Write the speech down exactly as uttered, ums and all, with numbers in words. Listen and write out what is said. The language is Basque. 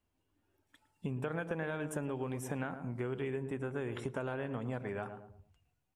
Interneten erabiltzen dugun izena geure identitate digitalaren oinarri da.